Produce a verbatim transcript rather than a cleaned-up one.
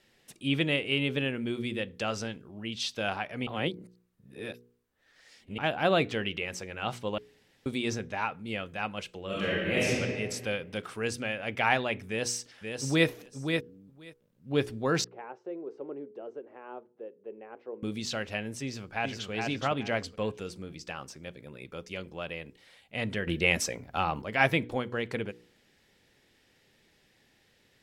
Even in, even in a movie that doesn't reach the high, I mean, I, I like Dirty Dancing enough, but like, the movie isn't that, you know, that much below Dirty Dancing, but it's the the charisma. A guy like this, this with this, with with with worse casting, with someone who doesn't have the the natural movie star tendencies of a Patrick Swayze, Patrick he probably drags both those movies down significantly, both Youngblood and and Dirty Dancing. Um, like I think Point Break could have been